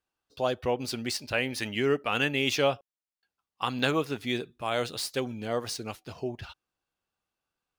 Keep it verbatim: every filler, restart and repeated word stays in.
supply problems in recent times in Europe and in Asia, I'm now of the view that buyers are still nervous enough to hold